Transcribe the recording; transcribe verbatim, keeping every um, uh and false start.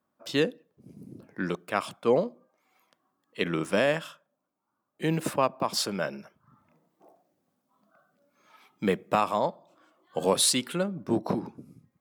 papier, le carton et le verre une fois par semaine. Mes parents recyclent beaucoup.